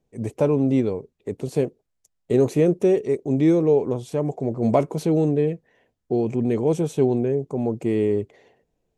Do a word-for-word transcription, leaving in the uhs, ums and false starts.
de estar hundido. Entonces, en Occidente, eh, hundido lo, lo asociamos como que un barco se hunde o tus negocios se hunden, como que